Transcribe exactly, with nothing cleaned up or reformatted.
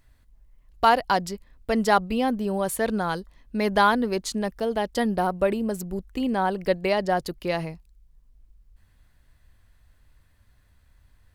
ਪਰ ਅੱਜ ਪੰਜਾਬੀਆਂ ਦਿਓ ਅਸਰ ਨਾਲ ਮੈਦਾਨ ਵਿਚ ਨਕਲ ਦਾ ਝੰਡਾ ਬੜੀ ਮਜ਼ਬੂਤੀ ਨਾਲ ਗੱਡਿਆ ਜਾ ਚੁੱਕੀਆ ਹੈ.